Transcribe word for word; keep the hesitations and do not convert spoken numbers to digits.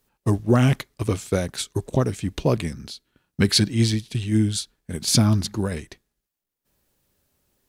A rack of effects or quite a few plugins makes it easy to use, and it sounds great.